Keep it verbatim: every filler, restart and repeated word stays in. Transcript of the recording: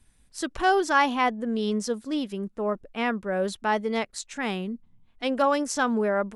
Suppose I had the means of leaving Thorpe Ambrose by the next train and going somewhere abroad.